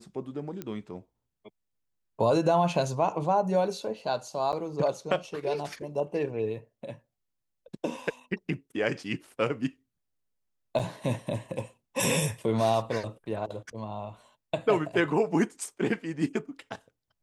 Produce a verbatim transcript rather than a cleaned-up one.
Sopa do Demolidor, então. Pode dar uma chance. Vá, vá de olhos fechados, só abra os olhos quando chegar na frente da T V. Que piadinha infame. Foi mal pela piada, foi mal. Não, me pegou muito desprevenido, cara.